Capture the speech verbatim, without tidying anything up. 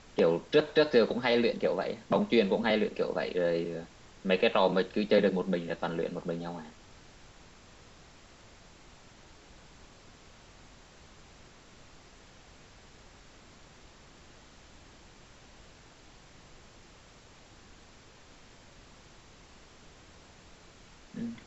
Kiểu trước trước giờ cũng hay luyện kiểu vậy, bóng chuyền cũng hay luyện kiểu vậy, rồi mấy cái trò mà cứ chơi được một mình là toàn luyện một mình nhau à. Ừ.